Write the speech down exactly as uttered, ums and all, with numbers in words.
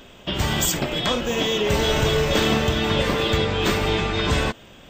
Siempre volveré.